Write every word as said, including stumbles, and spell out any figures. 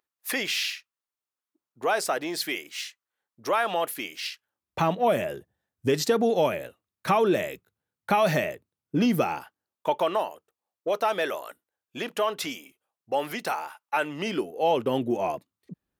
fish, dry sardines fish, dry mud fish, palm oil, vegetable oil, cow leg, cow head, liver, coconut, watermelon, Lipton tea, Bonvita, and Milo all don't go up.